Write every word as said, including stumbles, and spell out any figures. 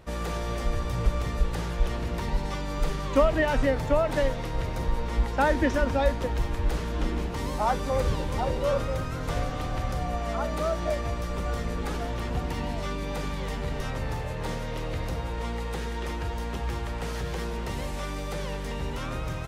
छोड़ दे यासिर, छोड़ दे, साइड पे सर, साइड पे, हाथ छोड़ दे, हाथ छोड़ दे, हाथ छोड़ दे।